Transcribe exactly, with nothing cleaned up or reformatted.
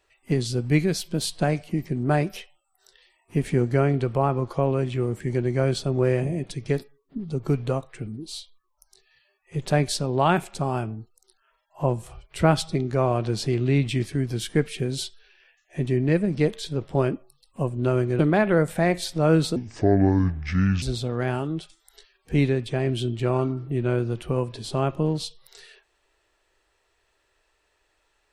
is the biggest mistake you can make if you're going to Bible college or if you're going to go somewhere to get the good doctrines. It takes a lifetime of trusting God as He leads you through the Scriptures, and you never get to the point of knowing it. As a matter of fact, those that follow Jesus around, Peter, James and John, you know, the twelve disciples,